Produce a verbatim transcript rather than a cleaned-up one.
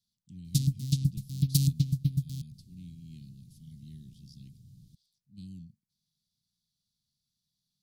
you know, here's, here's the difference in uh, twenty, uh, what, five years is like Moan.